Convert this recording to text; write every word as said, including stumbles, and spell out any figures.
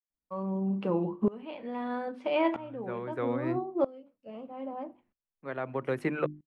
ờ, kiểu hứa hẹn là sẽ thay đổi Rồi các thứ rồi, rồi đấy đấy đấy. gọi là một lời xin lỗi